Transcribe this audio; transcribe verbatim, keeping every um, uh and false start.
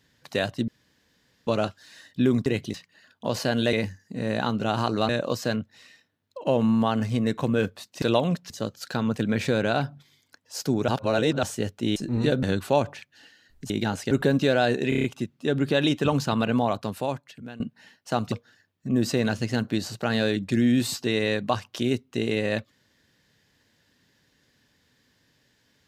det, att det bara lugnt tillräckligt. Och sen lägger eh, andra halvan. Och sen om man hinner komma upp till långt så att kan man till och med köra stora happar i mm. hög fart. Det är ganska, jag brukar inte göra riktigt, jag brukar göra lite långsammare maratonfart, men samtidigt nu senast exempelvis så sprang jag i grus, det är backigt, det är